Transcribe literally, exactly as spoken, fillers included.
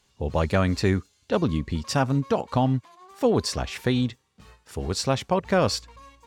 or by going to wptavern.com forward slash feed forward slash podcast.